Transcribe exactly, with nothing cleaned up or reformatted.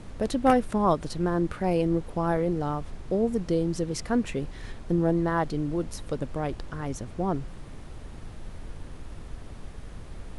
Better by far that a man pray and require in love all the dames of his country, than run mad in woods for the bright eyes of one.